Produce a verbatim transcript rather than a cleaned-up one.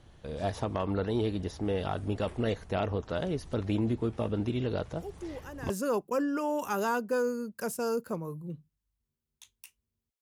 ऐसा मामला नहीं है कि जिसमें आदमी का अपना इख्तियार होता है, इस पर दीन भी कोई पाबंदी नहीं लगाता। Ana zira kwallo a ragar ƙasar Kamaru.